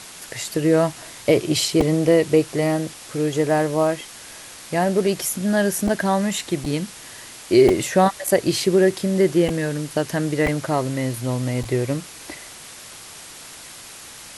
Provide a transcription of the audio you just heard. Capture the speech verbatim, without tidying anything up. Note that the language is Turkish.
sıkıştırıyor. E, iş yerinde bekleyen projeler var. Yani böyle ikisinin arasında kalmış gibiyim. E, şu an mesela işi bırakayım da diyemiyorum. Zaten bir ayım kaldı mezun olmaya diyorum.